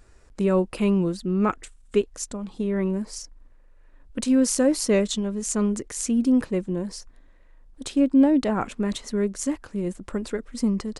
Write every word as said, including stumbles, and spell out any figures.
The old king was much vexed on hearing this, but he was so certain of his son's exceeding cleverness that he had no doubt matters were exactly as the prince represented.